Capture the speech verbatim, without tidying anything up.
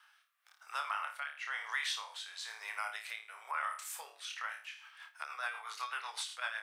The manufacturing resources in the United Kingdom were at full stretch, and there was little spare